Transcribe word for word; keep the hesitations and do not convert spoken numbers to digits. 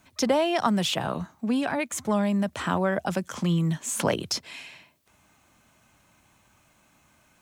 Today on the show, we are exploring the power of a clean slate.